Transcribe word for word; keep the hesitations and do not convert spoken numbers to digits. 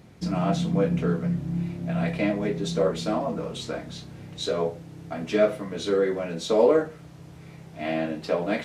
It's an awesome wind turbine, and I can't wait to start selling those things. So I'm Jeff from Missouri Wind and Solar, and until next